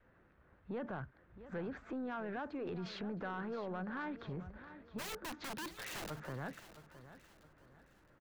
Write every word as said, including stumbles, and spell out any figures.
Ya da zayıf sinyal ve radyo erişimi dahi olan herkes yalnızca bir tuşa basarak